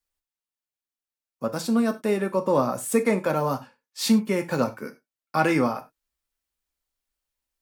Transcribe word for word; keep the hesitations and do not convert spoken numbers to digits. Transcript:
私のやっていることは世間からは神経科学、あるいは